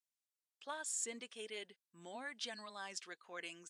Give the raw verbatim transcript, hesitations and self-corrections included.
plus syndicated, more generalized recordings